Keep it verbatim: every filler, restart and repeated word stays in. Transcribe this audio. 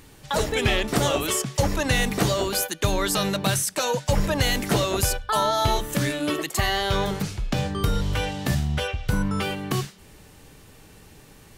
Open and close, open and close. The doors on the bus go open and close all through the town.